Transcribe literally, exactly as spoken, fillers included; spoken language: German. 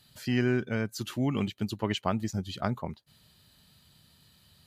viel äh, zu tun und ich bin super gespannt, wie es natürlich ankommt.